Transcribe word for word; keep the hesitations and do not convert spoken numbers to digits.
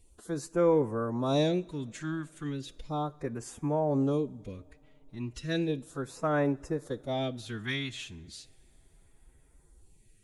Breakfast over, my uncle drew from his pocket a small notebook intended for scientific observations.